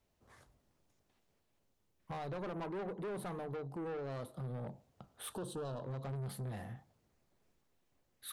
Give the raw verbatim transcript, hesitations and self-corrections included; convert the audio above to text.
はい、だからまあ、りょう、りょうさんのご苦労は、あの、少しはわかりますね。